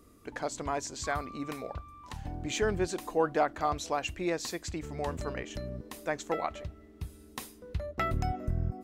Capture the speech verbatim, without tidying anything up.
to customize the sound even more. Be sure and visit korg dot com slash P S sixty for more information. Thanks for watching.